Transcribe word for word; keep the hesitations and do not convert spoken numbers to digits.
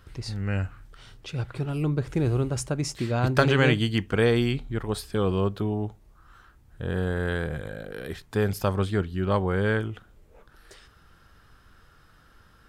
Ναι. Και κάποιον άλλον παίχτη είναι τώρα τα στατιστικά. Ήταν και μερικοί Κυπρέοι, Γιώργος Θεοδότου, ήρθε Σταύρος Γεωργίου του ΑΠΟΕΛ.